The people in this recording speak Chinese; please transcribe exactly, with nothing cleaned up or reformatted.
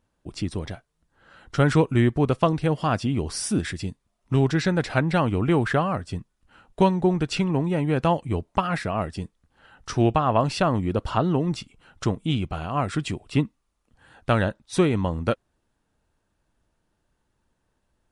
武器作战。传说吕布的方天画戟有四十斤，鲁智深的禅杖有六十二斤，关公的青龙偃月刀有八十二斤，楚霸王项羽的盘龙戟重一百二十九斤。当然最猛的